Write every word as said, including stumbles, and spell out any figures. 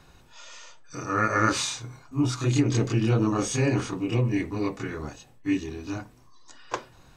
Раз, ну, с каким-то определенным расстоянием, чтобы удобнее их было прививать. Видели, да?